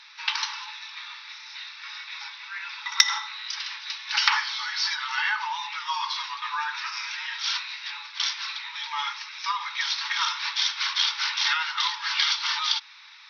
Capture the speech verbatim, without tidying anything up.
thumb against the gun. Got it over just a little.